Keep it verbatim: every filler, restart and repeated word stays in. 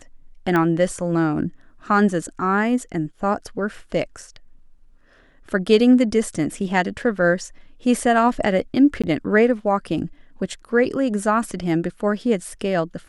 and on this alone, Hans's eyes and thoughts were fixed. Forgetting the distance he had to traverse, he set off at an impudent rate of walking, which greatly exhausted him before he had scaled the